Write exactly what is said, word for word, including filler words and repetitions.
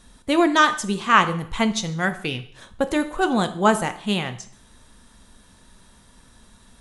They were not to be had in the pension Murphy, but their equivalent was at hand.